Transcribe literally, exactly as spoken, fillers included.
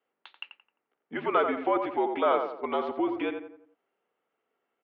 If una be forty for class, una suppose get